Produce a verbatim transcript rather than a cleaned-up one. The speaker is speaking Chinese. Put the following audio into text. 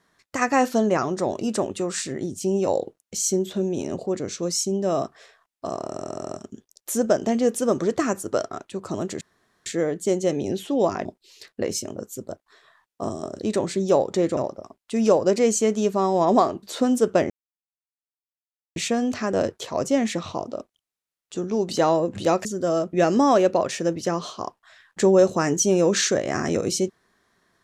大概分两种，一种就是已经有新村民或者说新的呃资本，但这个资本不是大资本啊，就可能只是建建民宿啊类型的资本。呃，一种是有这种的，就有的这些地方往往村子本身它的条件是好的，就路比较比较的原貌也保持的比较好，周围环境有水啊，有一些